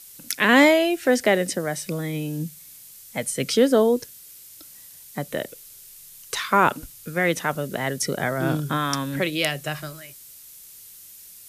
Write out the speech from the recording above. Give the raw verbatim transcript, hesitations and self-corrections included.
I first got into wrestling at six years old, at the top, very top of the Attitude Era. Mm. Um, Pretty, yeah, definitely.